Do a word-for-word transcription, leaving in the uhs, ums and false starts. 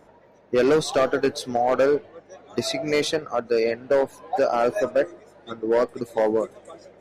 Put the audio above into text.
Yellow started its model designation at the end of the alphabet and worked forward.